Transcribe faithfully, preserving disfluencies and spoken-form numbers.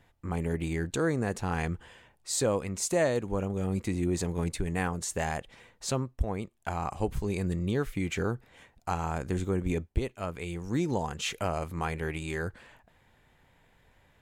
my nerdy year during that time. So instead, what I'm going to do is I'm going to announce that some point, uh, hopefully in the near future, uh, there's going to be a bit of a relaunch of My Nerdy Year.